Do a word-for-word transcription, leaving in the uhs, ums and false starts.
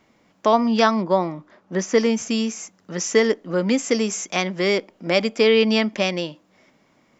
Tom Yam Goong Vermicelli and Mediterranean Penne